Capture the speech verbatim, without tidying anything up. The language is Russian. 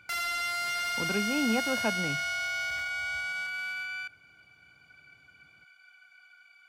У друзей нет выходных.